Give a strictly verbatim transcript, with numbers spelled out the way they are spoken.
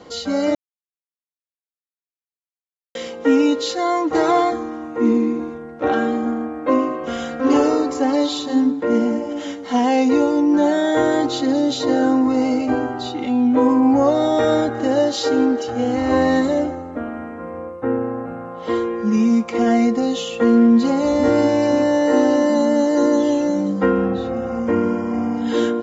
结一场大雨把你留在身边，还有那阵香味进入我的心田，离开的瞬间